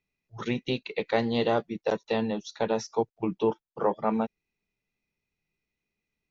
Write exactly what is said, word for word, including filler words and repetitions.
Urritik ekainera bitartean euskarazko kultur programazioa eskainiko dute.